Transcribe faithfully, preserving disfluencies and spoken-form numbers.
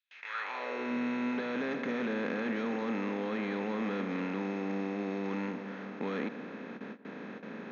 وإن لك لأجرا غير ممنون.